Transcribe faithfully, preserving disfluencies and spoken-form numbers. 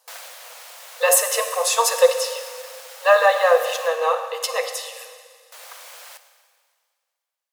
La septième conscience est active. L'Alaya Vijnana est inactive.